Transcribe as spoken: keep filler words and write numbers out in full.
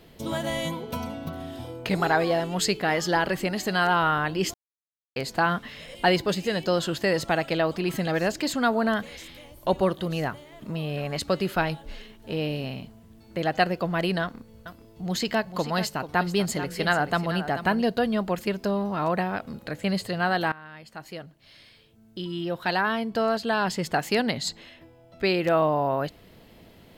Qué maravilla de música, es la recién estrenada lista. Está a disposición de todos ustedes para que la utilicen. La verdad es que es una buena oportunidad. En Spotify, eh, de la tarde con Marina, música como música esta, como tan, esta bien tan bien seleccionada, tan bonita, tan, tan de otoño, por cierto, ahora recién estrenada la estación. Y ojalá en todas las estaciones, pero